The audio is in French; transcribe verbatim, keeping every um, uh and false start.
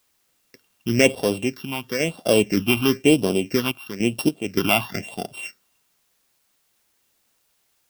Une approche documentaire a été développée dans les directions d'études de l'art en France.